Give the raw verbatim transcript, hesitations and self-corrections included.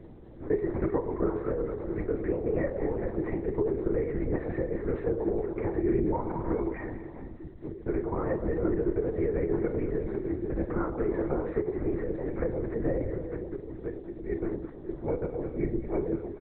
This is the proper process because building the airport has the technical installation necessary for a so-called Category one approach. The required minimum visibility of eight hundred meters and a cloud base of about sixty meters is present today.